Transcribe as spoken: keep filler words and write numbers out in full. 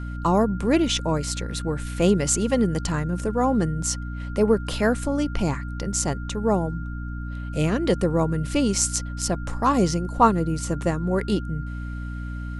Our British oysters were famous even in the time of the Romans. They were carefully packed and sent to Rome. And at the Roman feasts, surprising quantities of them were eaten.